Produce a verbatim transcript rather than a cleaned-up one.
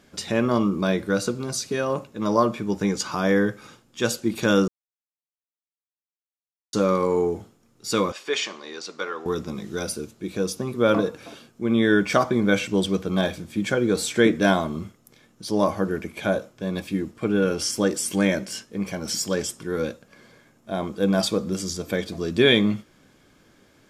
ten on my aggressiveness scale, and a lot of people think it's higher just because so so efficiently is a better word than aggressive. Because think about it, when you're chopping vegetables with a knife, if you try to go straight down, it's a lot harder to cut than if you put a slight slant and kind of slice through it. Um, and that's what this is effectively doing.